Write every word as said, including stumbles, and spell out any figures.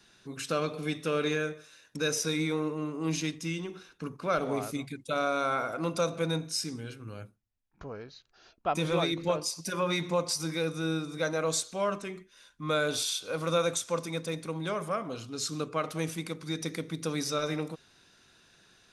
Eu gostava que o Vitória desse aí um, um- um jeitinho, porque, claro, o Claro. Benfica tá, não está dependente de si mesmo, não é? Pois. Pá, mas Teve ali olha, por acaso. hipótese, teve ali hipótese de, ga- de- de ganhar ao Sporting, mas a verdade é que o Sporting até entrou melhor, vá, mas na segunda parte o Benfica podia ter capitalizado e não.